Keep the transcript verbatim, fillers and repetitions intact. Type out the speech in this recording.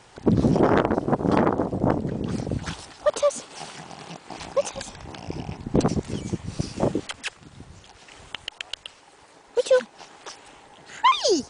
What's this? What's this? Would you? Hi!